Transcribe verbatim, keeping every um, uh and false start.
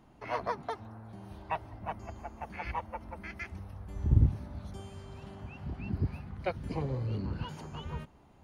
Tak.